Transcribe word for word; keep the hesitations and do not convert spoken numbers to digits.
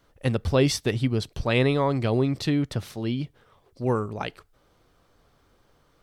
and the place that he was planning on going to to flee were like